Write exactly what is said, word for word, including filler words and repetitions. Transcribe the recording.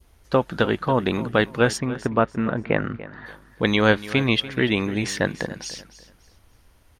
Stop the recording by pressing the button again when you have finished reading this sentence.